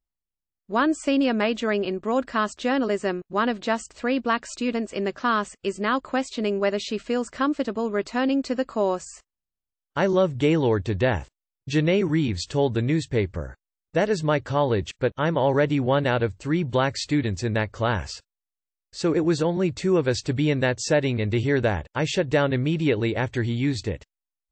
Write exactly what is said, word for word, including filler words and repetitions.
One senior majoring in broadcast journalism, one of just three black students in the class, is now questioning whether she feels comfortable returning to the course. "I love Gaylord to death," Janae Reeves told the newspaper. "That is my college, but I'm already one out of three black students in that class. So it was only two of us to be in that setting and to hear that, I shut down immediately after he used it.